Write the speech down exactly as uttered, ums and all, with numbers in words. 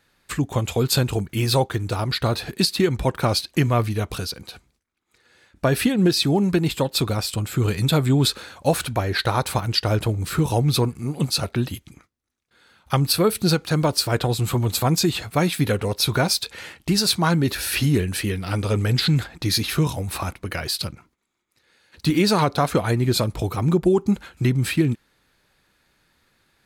Flugkontrollzentrum E S O C in Darmstadt ist hier im Podcast immer wieder präsent. Bei vielen Missionen bin ich dort zu Gast und führe Interviews, oft bei Startveranstaltungen für Raumsonden und Satelliten. Am zwölften September zweitausendfünfundzwanzig war ich wieder dort zu Gast, dieses Mal mit vielen, vielen anderen Menschen, die sich für Raumfahrt begeistern. Die E S A hat dafür einiges an Programm geboten, neben vielen